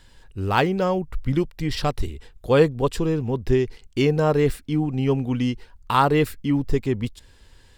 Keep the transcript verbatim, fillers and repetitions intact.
Line out বিলুপ্তির সাথে কয়েক বছরের মধ্যে এন আর এফ ইউ নিয়মগুলি আর এফ ইউ থেকে বিচ্যুত হয়।